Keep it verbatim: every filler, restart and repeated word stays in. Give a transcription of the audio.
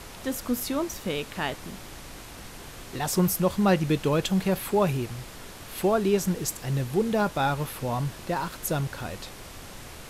Diskussionsfähigkeiten. Lass uns nochmal die Bedeutung hervorheben. Vorlesen ist eine wunderbare Form der Achtsamkeit.